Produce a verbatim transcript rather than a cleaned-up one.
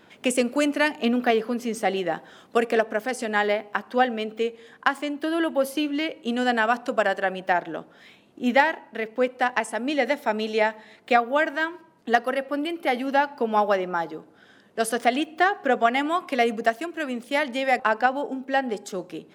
que se encuentran en un callejón sin salida, porque los profesionales actualmente hacen todo lo posible y no dan abasto para tramitarlo y dar respuesta a esas miles de familias que aguardan la correspondiente ayuda como agua de mayo. Los socialistas proponemos que la Diputación Provincial lleve a cabo un plan de choque